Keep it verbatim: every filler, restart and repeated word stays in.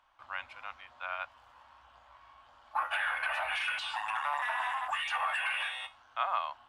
Wrench, I don't need that. Oh.